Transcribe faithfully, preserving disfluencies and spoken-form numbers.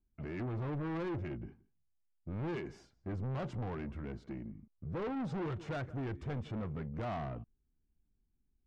It was overrated. This is much more interesting. Those who attract the attention of the god